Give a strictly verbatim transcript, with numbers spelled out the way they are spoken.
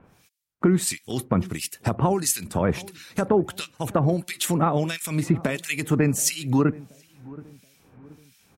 Grüß Sie, Ostbahn spricht. Herr Paul ist enttäuscht. Herr Doktor, auf der Homepage von A-Online vermisse ich Beiträge zu den Seegurken.